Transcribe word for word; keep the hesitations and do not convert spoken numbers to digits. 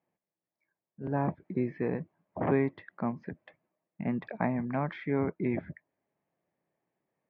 Love is a fluid concept, and I am not sure if